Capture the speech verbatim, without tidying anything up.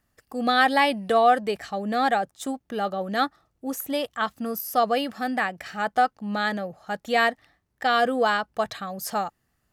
कुमारलाई डर देखाउन र चुप लगाउन उसले आफ्नो सबैभन्दा घातक मानव हतियार कारुआ पठाउँछ।